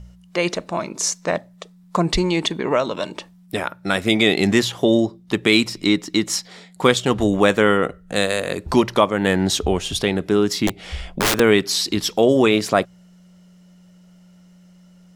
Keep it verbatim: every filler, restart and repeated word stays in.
data points that continue to be relevant. Yeah, and I think in, in this whole debate, it, it's questionable whether uh, good governance or sustainability, whether it's it's always like